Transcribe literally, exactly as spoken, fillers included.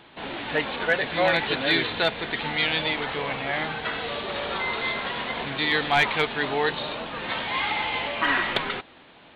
Takes credit if you wanted to do stuff with the community, would go in there and do your My Coke rewards.